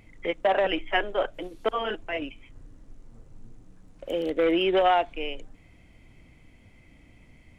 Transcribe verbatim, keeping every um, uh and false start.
se está realizando en todo el país, eh, debido a que